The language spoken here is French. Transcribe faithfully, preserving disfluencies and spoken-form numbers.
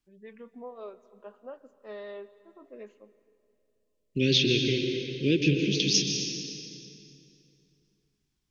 Le développement euh, de son personnage serait très intéressant. Ouais, je suis d'accord. Ouais, puis en plus, tu sais.